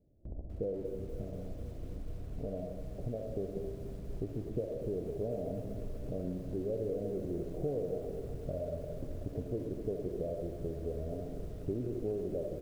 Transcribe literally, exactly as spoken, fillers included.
So um, when I connect this with respect to a ground, and the other end of your coil, uh, to completely focus obviously ground. So we just worried about the